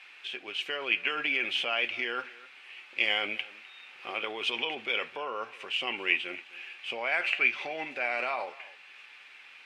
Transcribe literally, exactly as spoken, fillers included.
It was fairly dirty inside here, and uh, there was a little bit of burr for some reason. So I actually honed that out